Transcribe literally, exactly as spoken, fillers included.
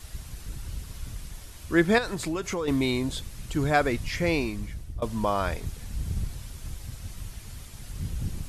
Repentance literally means to have a change of mind.